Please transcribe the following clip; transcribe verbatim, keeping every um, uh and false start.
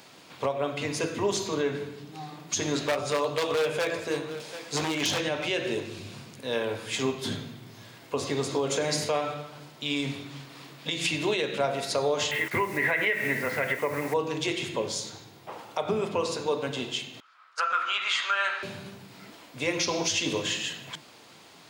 Program pięćset plus, który przyniósł bardzo dobre efekty zmniejszenia biedy wśród polskiego społeczeństwa i likwiduje prawie w całości trudny, haniebny w zasadzie problem głodnych dzieci w Polsce. A były w Polsce głodne dzieci. Zapewniliśmy większą uczciwość.